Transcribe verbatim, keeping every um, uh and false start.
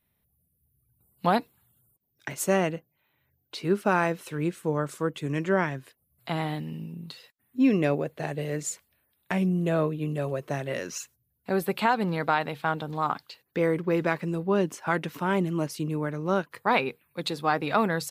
What? I said two five three four Fortuna Drive. And? You know what that is. I know you know what that is. It was the cabin nearby they found unlocked. Buried way back in the woods, hard to find unless you knew where to look. Right, which is why the owners